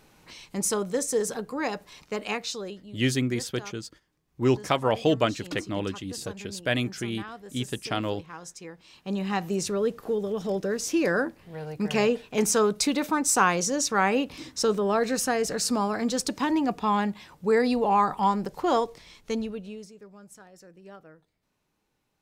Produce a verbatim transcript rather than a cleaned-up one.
And so this is a grip that actually... Using these switches, we'll cover a whole bunch of technologies such as spanning tree, ether channel. And you have these really cool little holders here. Really great. Okay, and so two different sizes, right? So the larger size or smaller, and just depending upon where you are on the quilt, then you would use either one size or the other.